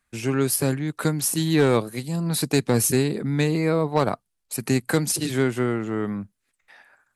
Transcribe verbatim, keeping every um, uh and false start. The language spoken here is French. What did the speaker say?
Je le salue comme si euh, rien ne s'était passé, mais euh, voilà. C'était comme si je, je, je,